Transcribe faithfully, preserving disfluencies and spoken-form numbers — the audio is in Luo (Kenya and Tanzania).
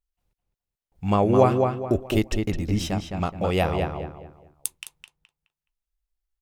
maua oket e dirisha ma oyaw.